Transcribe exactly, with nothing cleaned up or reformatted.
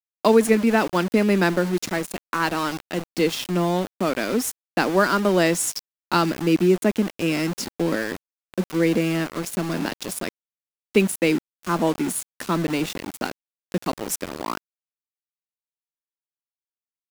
always going to be that one family member who tries to add on additional photos that were on the list. Um, maybe it's like an aunt or a great aunt or someone that just like thinks they have all these combinations that the couple's going to want.